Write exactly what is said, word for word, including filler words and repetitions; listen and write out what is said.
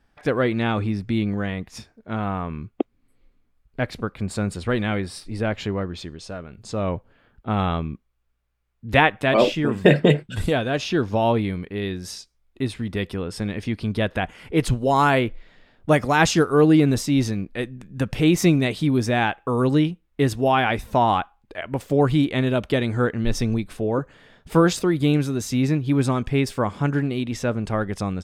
that right now he's being ranked um, expert consensus. Right now he's he's actually wide receiver seven. So um, that that well. sheer yeah that sheer volume is is ridiculous. And if you can get that, it's why like last year early in the season, the pacing that he was at early is why I thought before he ended up getting hurt and missing week four, first three games of the season he was on pace for one hundred eighty-seven targets on the